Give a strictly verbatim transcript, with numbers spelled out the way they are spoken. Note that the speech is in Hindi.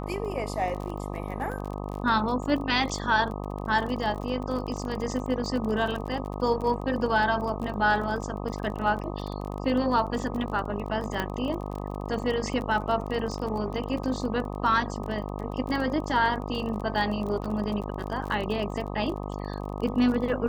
हारती भी है शायद बीच में, है ना? हाँ, वो फिर मैच हार हार भी जाती है, तो इस वजह से फिर उसे बुरा लगता है, तो वो फिर दोबारा वो अपने बाल वाल सब कुछ कटवा के फिर वो वापस अपने पापा के पास जाती है। तो फिर उसके पापा फिर उसको बोलते हैं कि तू सुबह पाँच बजे कितने बजे चार तीन पता नहीं, वो तो मुझे नहीं पता था आइडिया एग्जैक्ट टाइम, इतने बजे उठ